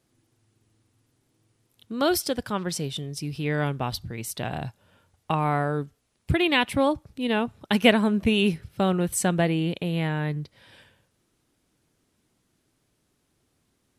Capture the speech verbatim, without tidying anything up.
Most of the conversations you hear on Boss Barista are pretty natural. You know, I get on the phone with somebody and